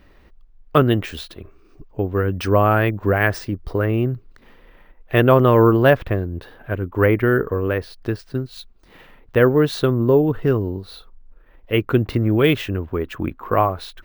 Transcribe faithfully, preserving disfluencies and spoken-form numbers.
uninteresting, over a dry, grassy plain, and on our left hand, at a greater or less distance, there were some low hills, a continuation of which we crossed